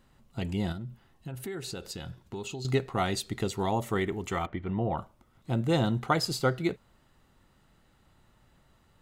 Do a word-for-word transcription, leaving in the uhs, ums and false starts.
again, and fear sets in. Bushels get priced because we're all afraid it will drop even more. And then prices start to get